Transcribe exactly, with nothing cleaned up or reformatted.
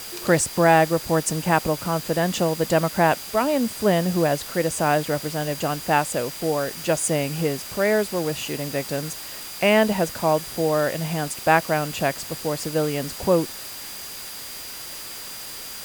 Chris Bragg reports in Capitol Confidential that Democrat Brian Flynn, who has criticized Representative John Faso for just saying his prayers were with shooting victims, and has called for enhanced background checks before civilians, quote,